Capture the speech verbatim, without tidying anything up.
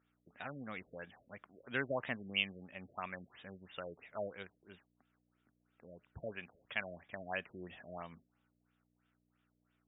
I don't even know what he said. Like, there's all kinds of memes and, and comments, and it was just like, oh, it was, it was like pleasant kind of kind of attitude. Um,